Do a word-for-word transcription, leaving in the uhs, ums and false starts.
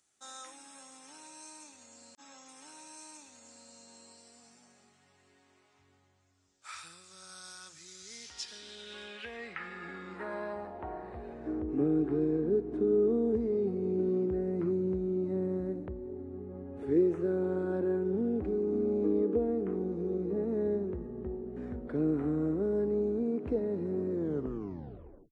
मगर तू ही नहीं है, फिजा रंगी बनी है, कहानी कह